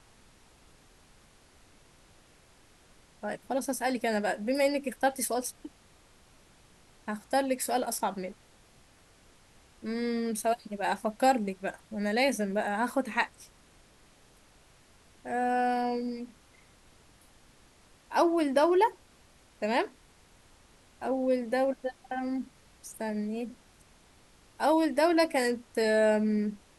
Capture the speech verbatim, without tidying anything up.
طيب خلاص هسألك انا بقى، بما انك اخترتي سؤال صعب هختار لك سؤال اصعب منه. امم ثواني بقى افكر لك بقى، وانا لازم بقى هاخد حقي. أم... اول دولة. تمام. اول دولة. أم، استني. اول دولة كانت أم...